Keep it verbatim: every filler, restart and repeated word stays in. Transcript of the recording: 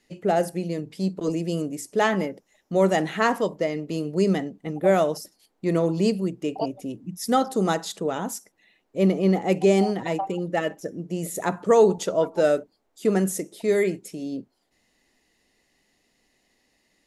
plus billion people living in this planet, more than half of them being women and girls, you know, live with dignity. It's not too much to ask. And, and again, I think that this approach of the human security